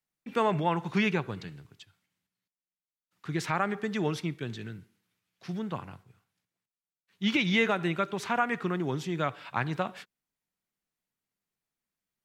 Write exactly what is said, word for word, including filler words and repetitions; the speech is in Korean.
뼈만 모아놓고 그 얘기하고 앉아있는 거죠. 그게 사람의 뼈인지 원숭이 뼈인지는 구분도 안 하고요. 이게 이해가 안 되니까 또 사람의 근원이 원숭이가 아니다?